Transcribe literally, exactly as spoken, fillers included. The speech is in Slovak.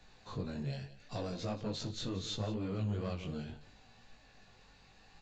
chorenie. Ale zápal srdca svalu je veľmi vážne.